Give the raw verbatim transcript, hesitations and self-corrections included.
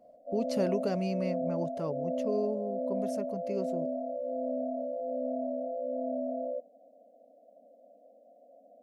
Pucha, Luca, a mí me, me ha gustado mucho conversar contigo. so-